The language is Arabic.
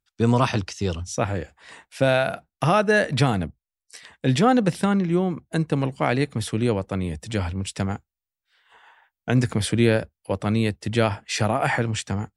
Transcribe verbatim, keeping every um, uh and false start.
بمراحل كثيرة. صحيح. فهذا جانب. الجانب الثاني، اليوم أنت ملقى عليك مسؤولية وطنية تجاه المجتمع، عندك مسؤولية وطنية تجاه شرائح المجتمع،